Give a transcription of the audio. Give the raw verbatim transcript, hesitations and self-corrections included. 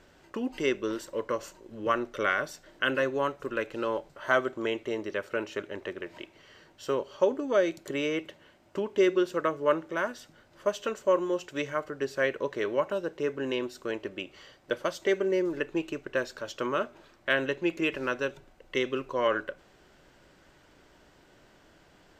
two tables out of one class, and I want to like you know have it maintain the referential integrity. So how do I create two tables out of one class? First and foremost, we have to decide, okay, what are the table names going to be? The first table name, let me keep it as customer, and let me create another table called